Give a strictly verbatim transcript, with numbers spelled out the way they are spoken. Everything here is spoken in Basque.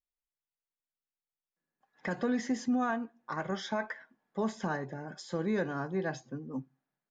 Katolizismoan arrosak poza eta zoriona adierazten du.